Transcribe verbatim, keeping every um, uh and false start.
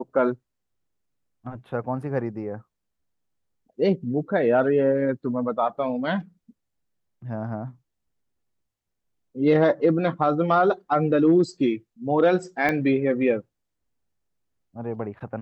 तो कल। अच्छा, कौन सी खरीदी है? एक बुक है यार, ये तुम्हें बताता हूँ मैं। हाँ हाँ। ये है इब्न हजम अल अंदलूस की मोरल्स एंड बिहेवियर। अरे बड़ी खतरनाक